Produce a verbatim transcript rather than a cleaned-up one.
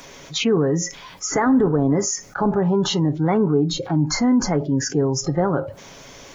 Matures, sound awareness, comprehension of language and turn-taking skills develop.